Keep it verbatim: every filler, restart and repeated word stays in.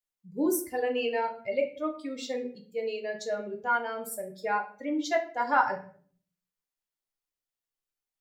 भूस्खलनेन electrocution इत्यनेन च मृतानां संख्या त्रिंशत्तः